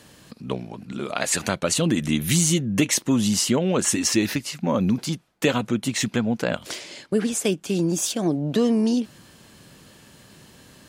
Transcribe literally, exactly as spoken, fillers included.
dont le, à certains patients des, des visites d'exposition, c'est, c'est effectivement un outil thérapeutique supplémentaire. Oui, oui, ça a été initié en deux mille.